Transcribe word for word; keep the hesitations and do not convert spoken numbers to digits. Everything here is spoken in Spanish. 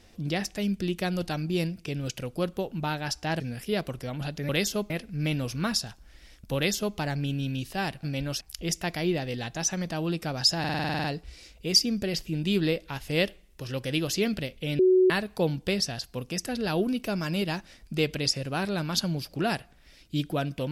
ya está implicando también que nuestro cuerpo va a gastar energía porque vamos a tener, por eso, tener menos masa. Por eso, para minimizar menos esta caída de la tasa metabólica basal, es imprescindible hacer, pues lo que digo siempre, entrenar con pesas, porque esta es la única manera de preservar la masa muscular. Y cuanto